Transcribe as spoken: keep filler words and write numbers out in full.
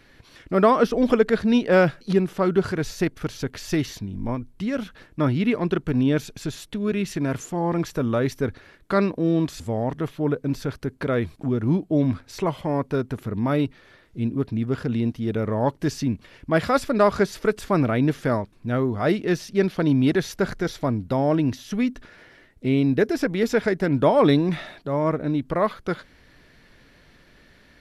Nou daar is ongelukkig nie 'n eenvoudige resep vir sukses nie, maar deur na hierdie entrepreneurs se stories en ervarings te luister, kan ons waardevolle insigte kry oor hoe om slaggate te vermy en ook nuwe geleenthede raak te sien. My gas vandag is Fritz van Ryneveld. Nou, hy is een van die mede-stigters van Darling Sweet, en dit is 'n besigheid in Darling, daar in die pragtig